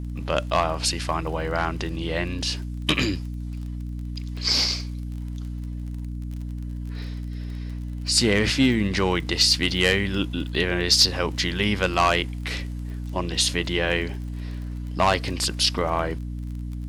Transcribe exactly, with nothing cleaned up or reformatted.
but I obviously find a way around in the end. So yeah, if you enjoyed this video, if this helped you, leave a like on this video, like and subscribe.